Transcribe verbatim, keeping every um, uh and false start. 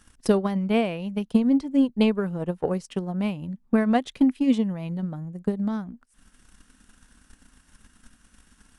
So one day they came into the neighborhood of Oyster-le-Main, where much confusion reigned among the good monks.